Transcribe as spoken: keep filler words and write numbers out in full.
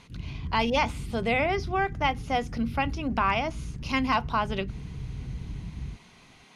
Uh, yes, so there is work that says confronting bias can have positive